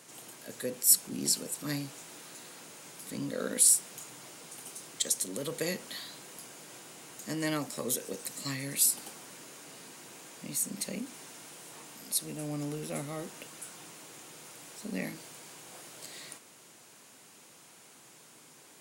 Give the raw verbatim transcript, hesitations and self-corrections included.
a good squeeze with my fingers, just a little bit, and then I'll close it with the pliers, nice and tight, so we don't want to lose our heart. So there.